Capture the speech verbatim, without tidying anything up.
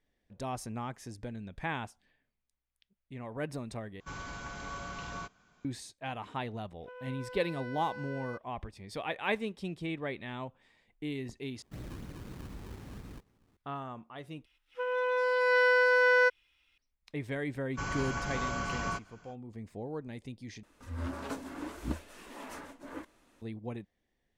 Dawson Knox has been in the past, you know, a red zone target at a high level, and he's getting a lot more opportunity. So I, I think Kincaid right now is a um I think a very, very good tight end in fantasy football moving forward, and I think you should what it